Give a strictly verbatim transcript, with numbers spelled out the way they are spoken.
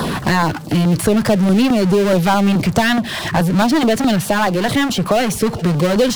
המצרים הקדמונים העדירו איבר מין קטן. אז מה שאני בעצם מנסה להגיד לכם, שכל העיסוק בגודל